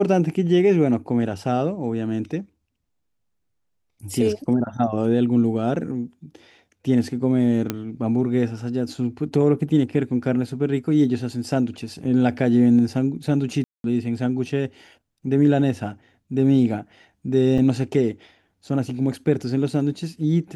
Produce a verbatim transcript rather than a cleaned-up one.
importante que llegues, bueno, comer asado, obviamente. Tienes Sí, que comer asado de algún lugar. Tienes que comer hamburguesas allá. Son- todo lo que tiene que ver con carne es súper rico y ellos hacen sándwiches. En la calle venden sangu- sanduchitos. Le dicen sándwich de de milanesa, de miga, de no sé qué. Son así como expertos en los sándwiches y